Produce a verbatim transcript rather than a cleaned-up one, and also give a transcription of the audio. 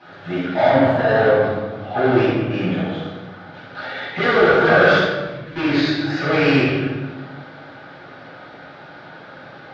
the unfallen holy angels. Here are the first, these three